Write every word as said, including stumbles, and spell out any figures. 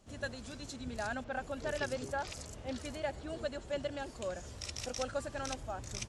dei giudici di Milano per raccontare la verità e impedire a chiunque di offendermi ancora per qualcosa che non ho fatto.